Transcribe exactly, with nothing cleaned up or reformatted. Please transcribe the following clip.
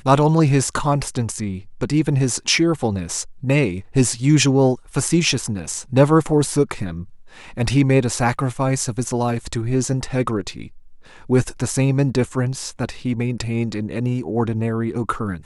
Not only his constancy, but even his cheerfulness, nay, his usual facetiousness, never forsook him, and he made a sacrifice of his life to his integrity, with the same indifference that he maintained in any ordinary occurrence.